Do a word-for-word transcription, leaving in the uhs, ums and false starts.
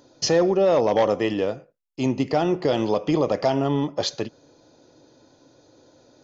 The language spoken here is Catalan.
seure a la vora d'ella, indicant que en la pila de cànem estaria